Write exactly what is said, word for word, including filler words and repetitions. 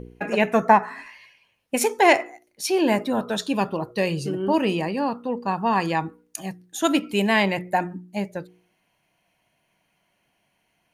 Ja, tota, ja sitten me silleen, että joo, että olisi kiva tulla töihin sinne mm. Poriin, ja joo, tulkaa vaan. Ja, ja sovittiin näin, että, että